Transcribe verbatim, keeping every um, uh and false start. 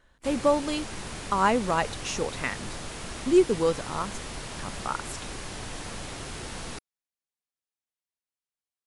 Say boldly, "I write shorthand." Leave the will to ask, how fast.